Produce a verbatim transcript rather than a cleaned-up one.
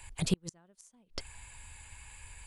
and he was out of sight.